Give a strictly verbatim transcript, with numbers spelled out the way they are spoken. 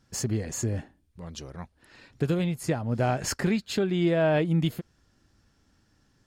S B S. Buongiorno. Da dove iniziamo? Da scriccioli uh, indifferenti?